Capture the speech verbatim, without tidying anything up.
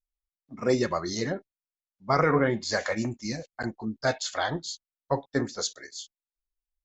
rei a Baviera, va reorganitzar Caríntia en comtats francs poc temps després.